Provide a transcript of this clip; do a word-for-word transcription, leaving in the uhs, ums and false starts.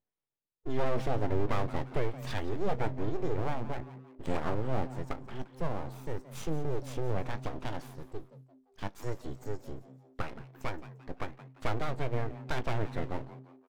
腰下的领导者对产业的里里外外了若指掌，他做事亲力亲为，他脚踏实地，他知己知己，百战不败。讲到这边，大家会觉得